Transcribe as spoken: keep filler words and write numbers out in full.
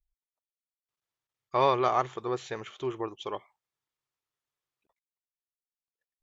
اه لا عارفه ده، بس يعني ما شفتوش برضه بصراحة.